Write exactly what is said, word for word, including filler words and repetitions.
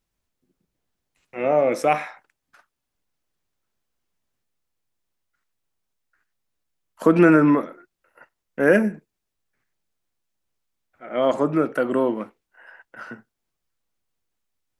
اه صح. خد من الم... ايه. اه خد من التجربة.